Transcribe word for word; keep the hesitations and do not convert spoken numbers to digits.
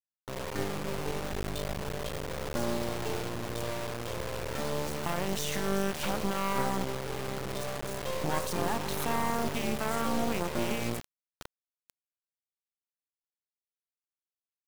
I should have known what that far even will be.